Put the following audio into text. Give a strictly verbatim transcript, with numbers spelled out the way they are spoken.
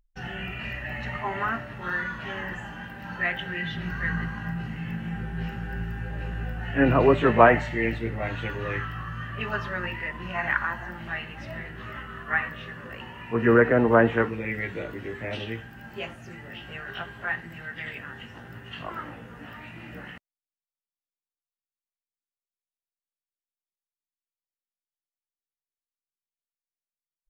Tacoma for his graduation present. And how, what's your buying experience with Ryan Chevrolet? It was really good. We had an awesome buying experience with Ryan Chevrolet. Would you recommend Ryan Chevrolet with, uh, with your family? Yes, we would. They were upfront and they were very honest. Okay.